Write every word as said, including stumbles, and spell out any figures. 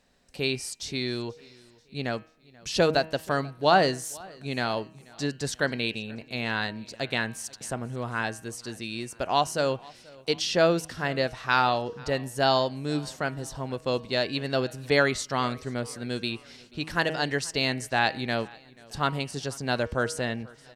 case to, you know, show that the firm was, you know, d- discriminating and against someone who has this disease, but also it shows kind of how Denzel moves from his homophobia, even though it's very strong through most of the movie. He kind of understands that, you know, Tom Hanks is just another person.